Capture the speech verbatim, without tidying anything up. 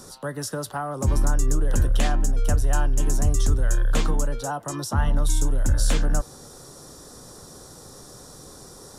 Breaking skills, power levels got neuter. Put the cap in the cap, see how niggas ain't true there. Goku with a job, promise I ain't no shooter. Super no.